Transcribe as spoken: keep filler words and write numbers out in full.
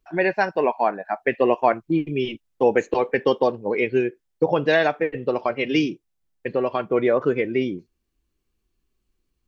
ไม่ได้สร้างตัวละครเลยครับเป็นตัวละครที่มีตัวเป็นตัวเป็นตัวตนของตัวเองคือทุกคนจะได้รับเป็นตัวละครเฮนรี่เป็นตัวละครตัวเดียวก็คือเฮนรี่